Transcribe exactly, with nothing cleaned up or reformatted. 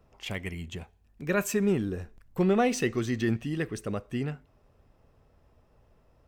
Cià grigia. Grazie mille. Come mai sei così gentile questa mattina?